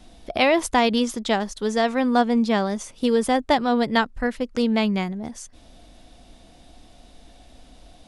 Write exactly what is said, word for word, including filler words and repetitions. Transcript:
If Aristides the Just was ever in love and jealous, he was at that moment not perfectly magnanimous.